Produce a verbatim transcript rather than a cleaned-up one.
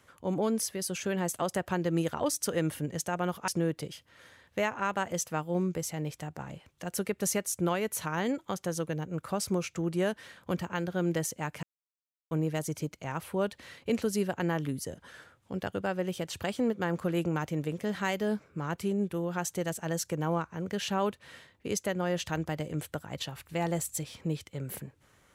Um uns, wie es so schön heißt, aus der Pandemie rauszuimpfen, ist aber noch alles nötig. Wer aber ist warum bisher nicht dabei? Dazu gibt es jetzt neue Zahlen aus der sogenannten COSMO-Studie, unter anderem des R K Universität Erfurt, inklusive Analyse. Und darüber will ich jetzt sprechen mit meinem Kollegen Martin Winkelheide. Martin, du hast dir das alles genauer angeschaut. Wie ist der neue Stand bei der Impfbereitschaft? Wer lässt sich nicht impfen?